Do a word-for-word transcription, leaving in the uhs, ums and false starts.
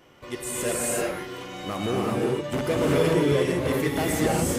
Gitser, namun juga memiliki identitas yang